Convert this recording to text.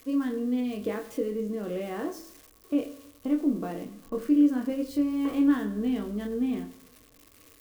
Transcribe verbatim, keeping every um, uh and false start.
Θύμα είναι και άπτεται της νεολαίας. Ε, ρε κουμπάρε, οφείλεις να φέρεις και ένα νέο, μια νέα.